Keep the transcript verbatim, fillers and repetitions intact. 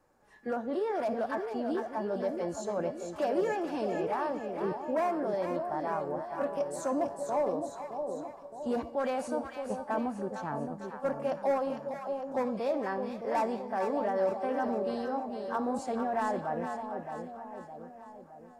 Los líderes, los activistas, los defensores, que viven en general el pueblo de Nicaragua, porque somos todos. Y es por eso que estamos luchando, porque hoy condenan la dictadura de Ortega Murillo a Monseñor Álvarez.